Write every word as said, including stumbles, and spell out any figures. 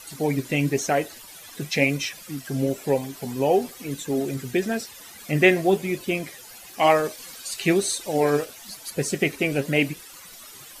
before you think decide to change, to move from, from law into, into business? And then what do you think are skills or specific things that maybe